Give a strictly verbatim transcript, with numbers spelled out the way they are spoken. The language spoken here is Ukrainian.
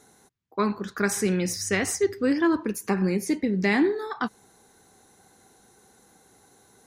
Конкурс краси «Міс Всесвіт» виграла представниця Південно-Африканської